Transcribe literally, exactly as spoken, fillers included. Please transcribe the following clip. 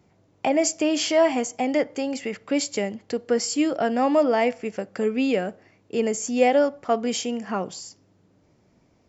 Anastasia has ended things with Christian to pursue a normal life with a career in a Seattle publishing house